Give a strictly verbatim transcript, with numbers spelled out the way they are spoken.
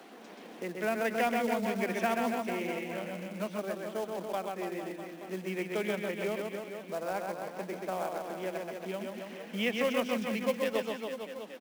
El plan recambio, cuando ingresamos, eh, no, no se realizó por parte del, del directorio anterior, ¿verdad? Con la gente que estaba referida a la gestión, y eso nos implicó que dos